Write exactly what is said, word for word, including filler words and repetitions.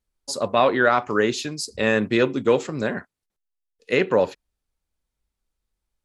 about your operations and be able to go from there. April.